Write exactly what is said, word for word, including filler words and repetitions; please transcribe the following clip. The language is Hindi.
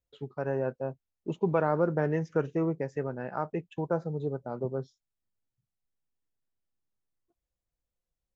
सूखा रह जाता है। उसको बराबर बैलेंस करते हुए कैसे बनाए, आप एक छोटा सा मुझे बता दो बस।